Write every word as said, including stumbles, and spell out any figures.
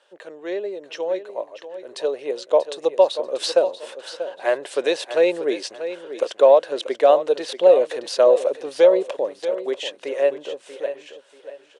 can really enjoy God until he has got to the bottom of self, and for this plain reason, that God has begun the display of himself at the very point at which the end of flesh